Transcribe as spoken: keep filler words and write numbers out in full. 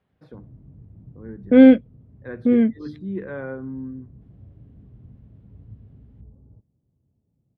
On va dire. Mmh. Là-dessus Mmh. et aussi, hem